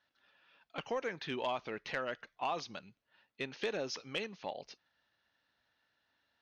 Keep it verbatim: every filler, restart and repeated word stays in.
According to author Tarek Osman, in Fidda's main fault,